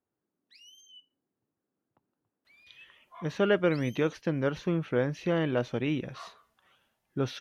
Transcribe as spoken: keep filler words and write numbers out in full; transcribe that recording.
Eso le permitió extender su influencia en las orillas. Los